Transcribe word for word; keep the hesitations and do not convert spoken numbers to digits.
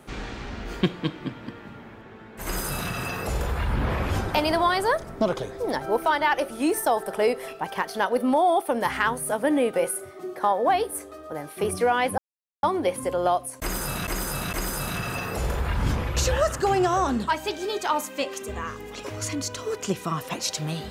Any the wiser? Not a clue. No, we'll find out if you solve the clue by catching up with more from the House of Anubis. Can't wait? Well then feast your eyes on this little lot. What's going on? I think you need to ask Victor that. Well, it all sounds totally far-fetched to me.